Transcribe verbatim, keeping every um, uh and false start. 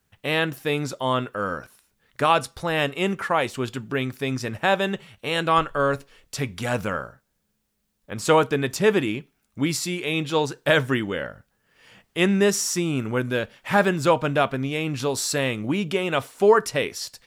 and things on earth. God's plan in Christ was to bring things in heaven and on earth together. And so at the Nativity, we see angels everywhere. In this scene, when the heavens opened up and the angels sang, we gain a foretaste